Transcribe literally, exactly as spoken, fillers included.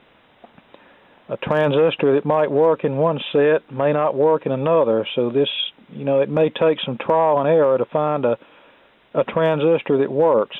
a transistor that might work in one set may not work in another. So this, you know, it may take some trial and error to find a, a transistor that works.